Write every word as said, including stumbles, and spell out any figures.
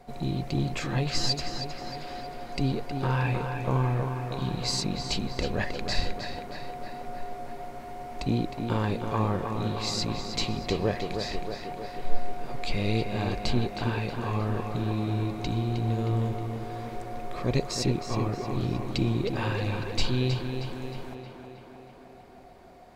E D traced. D I R E C T direct. D I R E C T direct. Okay, uh, T I R E D no. Credit C R E D I T.